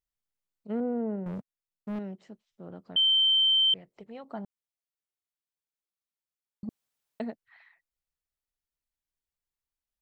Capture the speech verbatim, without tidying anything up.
うん。うん、ちょっとだから、やってみようかな。